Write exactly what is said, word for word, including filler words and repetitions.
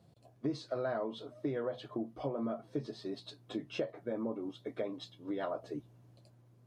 This allows theoretical polymer physicists to check their models against reality.